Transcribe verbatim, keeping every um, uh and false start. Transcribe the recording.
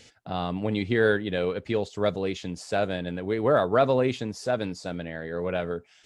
Um, when you hear, you know, appeals to Revelation seven and that we, we're a Revelation seven seminary or whatever,